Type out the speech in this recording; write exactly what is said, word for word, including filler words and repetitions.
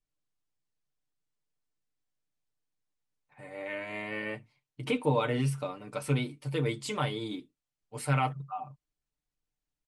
へえ。結構あれですか？なんかそれ、例えばいちまいお皿とか